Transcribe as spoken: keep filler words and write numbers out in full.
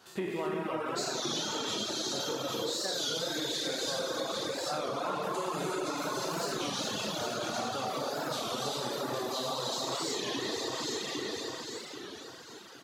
People I know are seven years ago.